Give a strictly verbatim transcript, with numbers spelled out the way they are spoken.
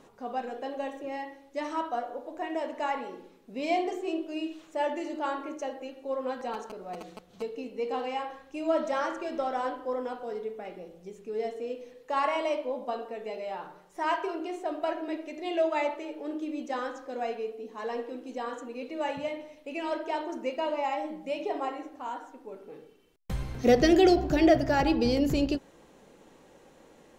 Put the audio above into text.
खबर रतनगढ़ से है, जहां पर उपखंड अधिकारी वीरेंद्र सिंह की सर्दी जुकाम के चलते कोरोना जांच करवाई, जबकि देखा गया कि वह जांच के दौरान कोरोना पॉजिटिव पाए गए, जिसकी वजह से कार्यालय को बंद कर दिया गया। साथ ही उनके संपर्क में कितने लोग आए थे उनकी भी जांच करवाई गई थी। हालांकि उनकी जांच निगेटिव आई है, लेकिन और क्या कुछ देखा गया है, देखिए हमारी इस खास रिपोर्ट में। रतनगढ़ उपखंड अधिकारी वीरेंद्र सिंह की